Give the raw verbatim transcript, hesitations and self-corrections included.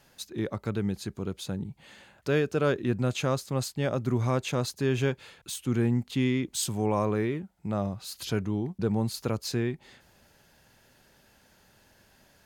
i akademici podepsaní. To je teda jedna část vlastně a druhá část je, že studenti svolali na středu demonstraci.